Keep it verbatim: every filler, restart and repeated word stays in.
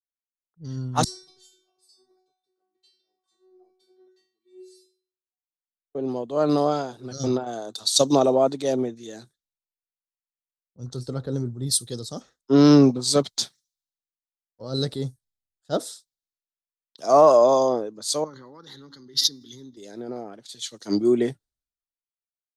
إمم. والموضوع إن هو إحنا آه. كنا اتعصبنا على بعض جامد يعني. وأنت قُلت له هاكلم البوليس وكده صح؟ إمم، بالضبط. وقال لك إيه؟ خَف؟ آه، آه، بس هو كان واضح إن هو كان بيشتم بالهندي يعني أنا ما عرفتش هو كان بيقول إيه.